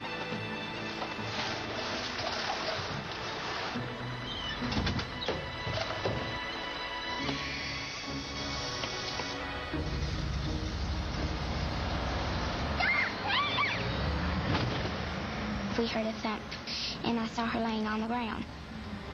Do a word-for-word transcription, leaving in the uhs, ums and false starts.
We heard a thump, and I saw her laying on the ground.